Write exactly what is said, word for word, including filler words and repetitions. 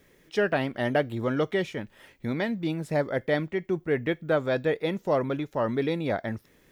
time and a given location. Human beings have attempted to predict the weather informally for millennia, and